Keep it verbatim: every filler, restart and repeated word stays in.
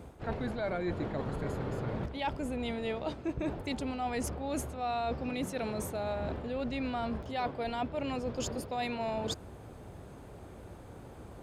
Kako izgleda raditi kao hostesa na selu? Jako zanimljivo. Stičemo nova iskustva, komuniciramo sa ljudima. Jako je naporno zato što stojimo u